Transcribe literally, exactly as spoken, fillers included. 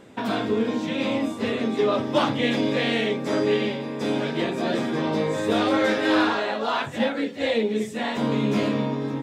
My blue jeans didn't do a fucking thing for me. I guess I scrolled. Summer night, I watched everything you sent me.